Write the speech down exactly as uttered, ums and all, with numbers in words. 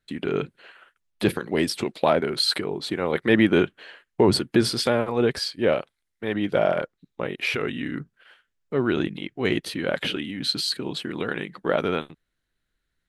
you to different ways to apply those skills. You know, like maybe the, what was it, business analytics? Yeah, maybe that might show you a really neat way to actually use the skills you're learning rather than